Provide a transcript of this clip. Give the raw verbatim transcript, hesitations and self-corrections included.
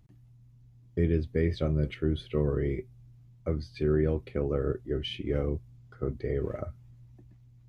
It is based on the true story of serial killer Yoshio Kodaira.